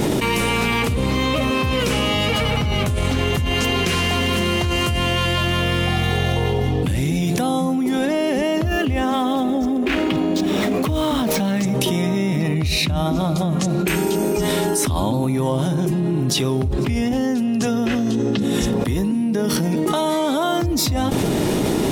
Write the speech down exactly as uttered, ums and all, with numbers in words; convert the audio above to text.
每当月亮挂在天上，草原就变得变得很安详。